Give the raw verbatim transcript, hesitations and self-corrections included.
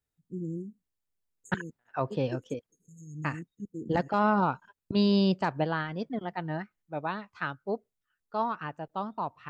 อือฮึอะคือโอเคโอเคอืค่ะมดีแล้วก็มีจับเวลานิดนึงแล้วกันเนอะแบบว่าถามปุ๊บก็อาจจะต้องตอบภ